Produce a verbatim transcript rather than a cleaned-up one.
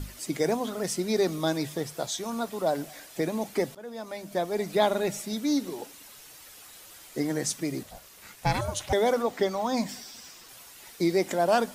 Si queremos recibir en manifestación natural, tenemos que previamente haber ya recibido en el Espíritu. Tenemos que ver lo que no es y declarar